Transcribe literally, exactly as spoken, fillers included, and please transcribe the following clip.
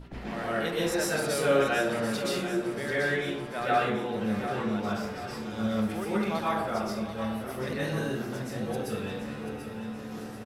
In this episode, I learned two very valuable and important lessons. Um, before you talk about something, before you get into the nuts and bolts of it,